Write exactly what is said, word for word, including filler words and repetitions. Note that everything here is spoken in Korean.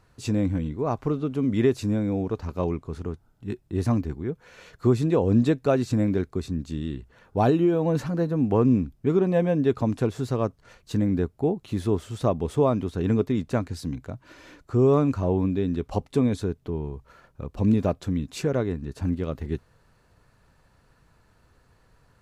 진행형이고 앞으로도 좀 미래 진행형으로 다가올 것으로 예, 예상되고요. 그것이 이제 언제까지 진행될 것인지 완료형은 상당히 좀 먼. 왜 그러냐면 이제 검찰 수사가 진행됐고 기소 수사, 뭐 소환 조사 이런 것들이 있지 않겠습니까? 그런 가운데 이제 법정에서 또 법리 다툼이 치열하게 이제 전개가 되겠죠.